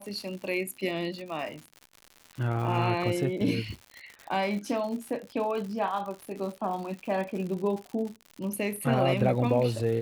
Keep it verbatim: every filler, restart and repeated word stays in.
assistindo Três Espiãs demais. Ah, com certeza. Aí, aí tinha um que, você- que eu odiava, que você gostava muito, que era aquele do Goku. Não sei se você Ah, lembra. Dragon Como Ball que chama? Z.